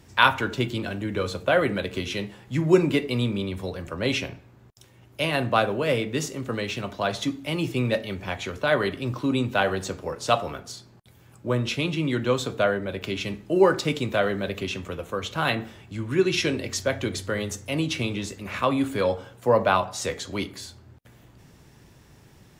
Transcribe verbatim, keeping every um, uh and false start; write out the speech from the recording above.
after taking a new dose of thyroid medication, you wouldn't get any meaningful information. And by the way, this information applies to anything that impacts your thyroid, including thyroid support supplements. When changing your dose of thyroid medication or taking thyroid medication for the first time, you really shouldn't expect to experience any changes in how you feel for about six weeks.